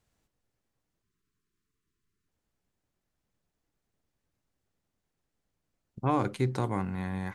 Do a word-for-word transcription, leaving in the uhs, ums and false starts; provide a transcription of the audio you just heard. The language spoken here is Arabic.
اه اكيد طبعا يعني